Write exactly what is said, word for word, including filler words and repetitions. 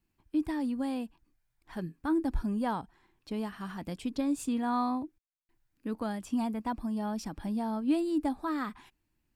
遇到一位很棒的朋友，就要好好的去珍惜咯。如果亲爱的大朋友、小朋友愿意的话，